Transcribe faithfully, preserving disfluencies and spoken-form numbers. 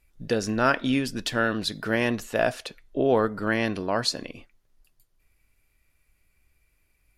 does not use the terms grand theft or grand larceny.